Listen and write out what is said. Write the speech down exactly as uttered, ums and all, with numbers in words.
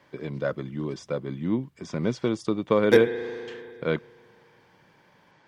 ام دبلیو اس دبلیو اس ام اس فرستاده طاهره.